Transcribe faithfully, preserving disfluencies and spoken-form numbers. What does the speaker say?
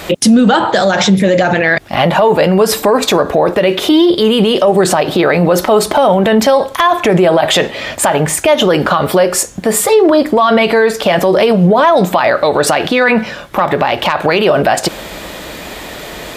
to move up the election for the governor. And Hoeven was first to report that a key E D D oversight hearing was postponed until after the election, citing scheduling conflicts. The same week, lawmakers canceled a wildfire oversight hearing prompted by a Cap Radio investigation.